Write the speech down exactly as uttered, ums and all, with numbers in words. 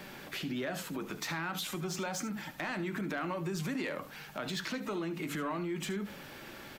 P D F with the tabs for this lesson, and you can download this video. Uh, just click the link if you're on YouTube.